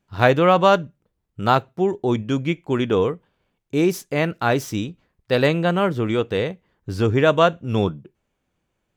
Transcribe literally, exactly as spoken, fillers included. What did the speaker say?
হায়দৰাবাদ-নাগপুৰ ঔদ্যোগিক corridor H N I C তেলেংগানাৰ জৰিয়তে জহিৰাবাদ নোড